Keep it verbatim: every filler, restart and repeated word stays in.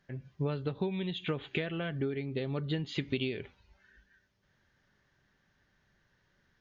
was the Home Minister of Kerala during the emergency period.